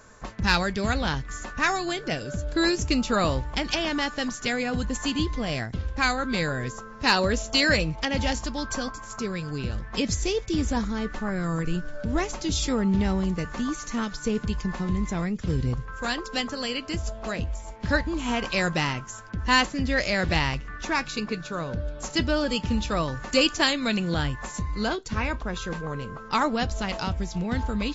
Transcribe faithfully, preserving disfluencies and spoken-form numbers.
power door locks, power windows, cruise control, an A M F M stereo with a C D player, power mirrors, power steering, an adjustable tilt steering wheel. If safety is a high priority, rest assured knowing that these top safety components are included: front ventilated disc brakes, curtain head airbags, passenger airbag, traction control, stability control, daytime running lights, low tire pressure warning. Our website offers more information